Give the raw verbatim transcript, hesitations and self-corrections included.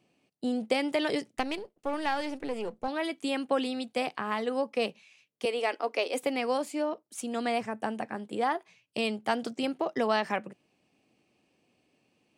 inténtenlo. Yo, también, por un lado, yo siempre les digo, pónganle tiempo límite a algo que, que digan, ok, este negocio, si no me deja tanta cantidad, en tanto tiempo lo voy a dejar. Porque